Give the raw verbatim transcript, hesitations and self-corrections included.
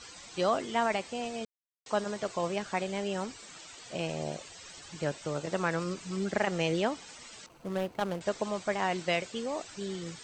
Yo, la verdad que cuando me tocó viajar en avión, eh, yo tuve que tomar un, un remedio, un medicamento como para el vértigo y